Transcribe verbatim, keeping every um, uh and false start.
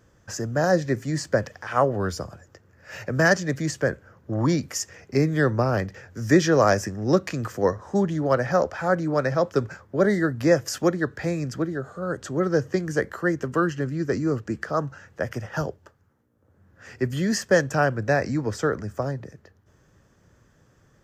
Imagine if you spent hours on it. Imagine if you spent weeks in your mind visualizing, looking for who do you want to help? How do you want to help them? What are your gifts? What are your pains? What are your hurts? What are the things that create the version of you that you have become that can help? If you spend time in that, you will certainly find it.